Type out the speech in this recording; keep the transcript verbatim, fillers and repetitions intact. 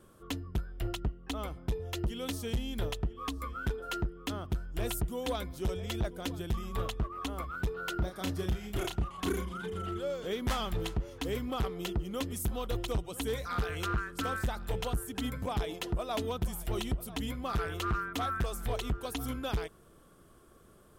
Uh, Kilo Sheina. Uh, let's go Anjoli like Angelina. Uh, like Angelina. Hey mommy, hey mommy, you know be small doctor, but say I stop shako bossy be by. All I want is for you to be mine. Five plus four equals to nine.